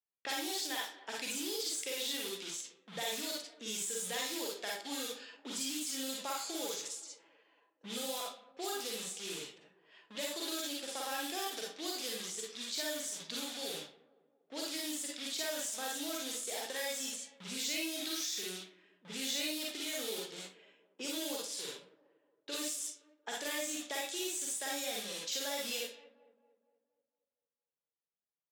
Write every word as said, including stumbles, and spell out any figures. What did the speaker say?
Конечно, академическая живопись дает и создает такую удивительную похожесть. Но подлинность ли это? Для художников авангарда подлинность заключалась в другом. Подлинность заключалась в возможности отразить движение души, движение природы, эмоцию, то есть отразить такие состояния человека,